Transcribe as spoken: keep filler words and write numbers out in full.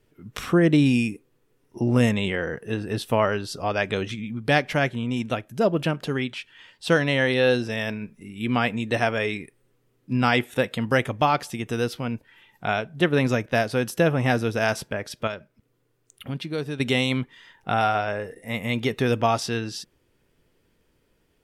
pretty linear as, as far as all that goes. You, you backtrack and you need like the double jump to reach certain areas, and you might need to have a knife that can break a box to get to this one. Uh, different things like that. So it definitely has those aspects, but once you go through the game uh, and, and get through the bosses,